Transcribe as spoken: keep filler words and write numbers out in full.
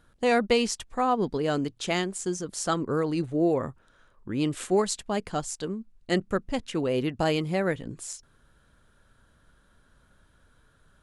They are based probably on the chances of some early war, reinforced by custom and perpetuated by inheritance.